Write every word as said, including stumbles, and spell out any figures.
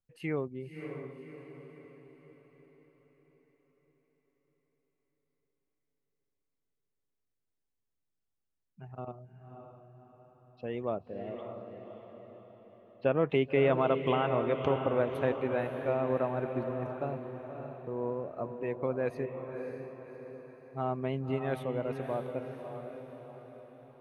अच्छी होगी। हाँ सही बात है यार। चलो ठीक है, ये हमारा प्लान हो गया प्रॉपर वेबसाइट डिजाइन का और हमारे बिजनेस का। तो अब देखो जैसे, हाँ मैं इंजीनियर्स वगैरह से बात कर लूँ।